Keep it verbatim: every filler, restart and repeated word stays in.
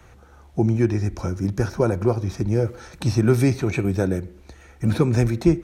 au milieu des épreuves. Il perçoit la gloire du Seigneur qui s'est levée sur Jérusalem. Et nous sommes invités